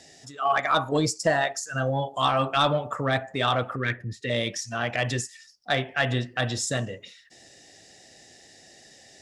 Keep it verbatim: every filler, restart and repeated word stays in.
like I voice text and I won't auto, I won't correct the autocorrect mistakes. And like, I just, I, I just, I just send it.